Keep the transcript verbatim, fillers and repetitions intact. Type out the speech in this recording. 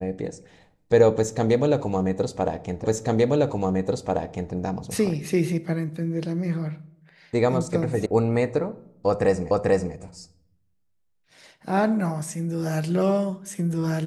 nueve pies. Pero pues cambiémoslo como a metros para que, ent- pues cambiémoslo como a metros para que entendamos mejor. Sí, sí, sí, para entenderla mejor. Digamos que preferís Entonces, un metro o tres, me- o tres metros. ah, no, sin dudarlo, sin dudarlo.